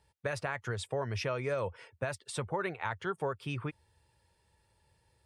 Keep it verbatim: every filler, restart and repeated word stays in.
Best Actress for Michelle Yeoh. Best Supporting Actor for Ke Huy